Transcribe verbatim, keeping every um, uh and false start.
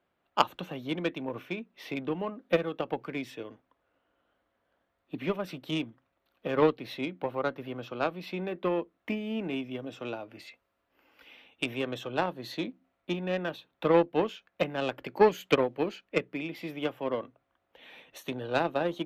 Αυτό θα γίνει με τη μορφή σύντομων ερωταποκρίσεων. Η πιο βασική ερώτηση που αφορά τη διαμεσολάβηση είναι το τι είναι η διαμεσολάβηση. Η διαμεσολάβηση είναι ένας τρόπος, εναλλακτικός τρόπος επίλυσης διαφορών. Στην Ελλάδα έχει